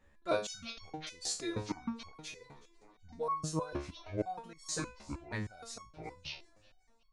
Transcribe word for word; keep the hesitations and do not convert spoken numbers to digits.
but She still can't touch it. One's life hardly sensible in her some point.